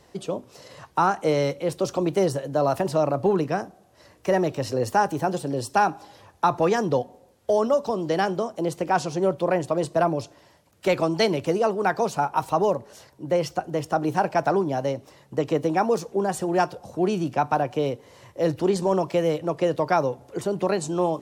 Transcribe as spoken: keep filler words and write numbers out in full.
a eh, estos comités de la defensa de la República, créeme que se les está atizando, se les está apoyando o no condenando. En este caso, señor Torrens, también esperamos que condene, que diga alguna cosa a favor de, esta, de estabilizar Cataluña, de, de que tengamos una seguridad jurídica para que el turismo no quede, no quede tocado. El señor Torrens no,